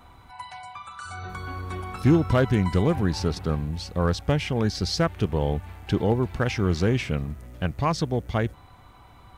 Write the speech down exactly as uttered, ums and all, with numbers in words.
Fuel piping delivery systems are especially susceptible to overpressurization and possible pipe